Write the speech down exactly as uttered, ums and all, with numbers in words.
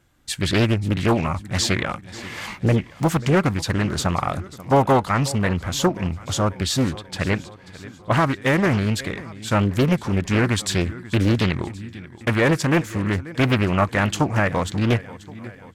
hvis ikke millioner af sælgere. Men hvorfor dyrker vi talentet så meget? Hvor går grænsen mellem personen og så et besiddet talent? Og har vi alle en egenskab, som ville kunne dyrkes til eliteniveau? Er vi alle talentfulde? Det vil vi jo nok gerne tro her i vores lille